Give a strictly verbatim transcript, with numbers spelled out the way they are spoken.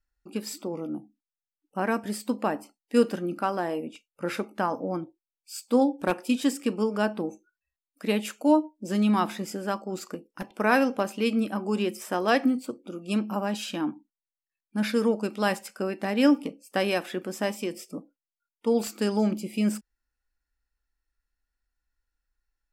руки в стороны. Пора приступать, Петр Николаевич, прошептал он. Стол практически был готов. Крячко, занимавшийся закуской, отправил последний огурец в салатницу к другим овощам. На широкой пластиковой тарелке, стоявшей по соседству, толстые ломти финской